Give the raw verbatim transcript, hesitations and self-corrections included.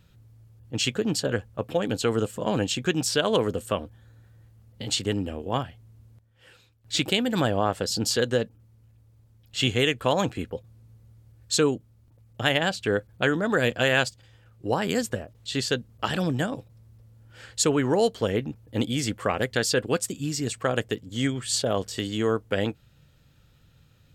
And she couldn't set appointments over the phone, and she couldn't sell over the phone. And she didn't know why. She came into my office and said that she hated calling people. So I asked her, I remember I, I asked, why is that? She said, I don't know. So we role-played an easy product. I said, what's the easiest product that you sell to your bank